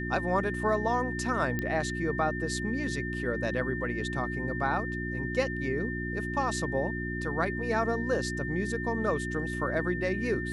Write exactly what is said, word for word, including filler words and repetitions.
I've wanted for a long time to ask you about this music cure that everybody is talking about and get you, if possible, to write me out a list of musical nostrums for everyday use.